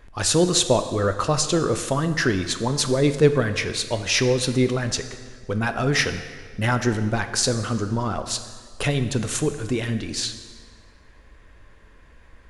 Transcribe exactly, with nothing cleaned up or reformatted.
I saw the spot where a cluster of fine trees once waved their branches on the shores of the Atlantic, when that ocean, now driven back seven hundred miles, came to the foot of the Andes.